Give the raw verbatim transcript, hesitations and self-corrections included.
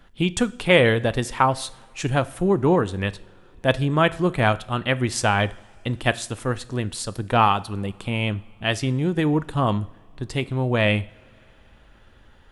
He took care that his house should have four doors in it, that he might look out on every side and catch the first glimpse of the gods when they came, as he knew they would come to take him away.